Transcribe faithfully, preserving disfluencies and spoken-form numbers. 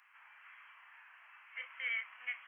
This is Miss